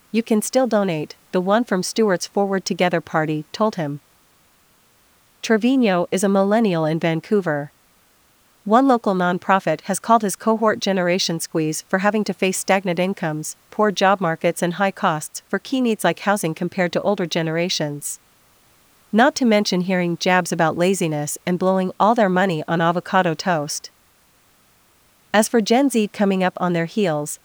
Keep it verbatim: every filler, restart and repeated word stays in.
You can still donate, the one from Stewart's Forward Together party told him. Trevino is a millennial in Vancouver. One local nonprofit has called his cohort Generation Squeeze for having to face stagnant incomes, poor job markets and high costs for key needs like housing compared to older generations. Not to mention hearing jabs about laziness and blowing all their money on avocado toast. As for Gen Z coming up on their heels,